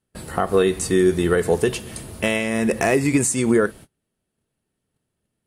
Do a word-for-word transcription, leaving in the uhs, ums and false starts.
properly to the right voltage. And as you can see, we are